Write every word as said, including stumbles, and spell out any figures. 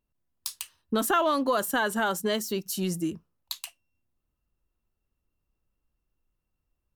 Nosa wan go Osa's house next week Tuesday.